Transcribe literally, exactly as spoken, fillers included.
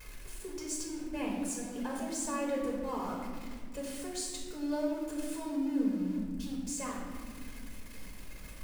The distant banks on the other side of the bog, the first glow of the full moon peeps out.